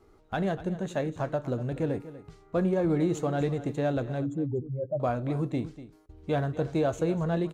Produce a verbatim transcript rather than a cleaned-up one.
आणि अत्यंत शाही थाटात लग्न केलंय। पण यावेळी सोनालीने तिच्या या लग्नाविषयी गोपनीयता बाळगली होती। यानंतर ती असंही म्हणाली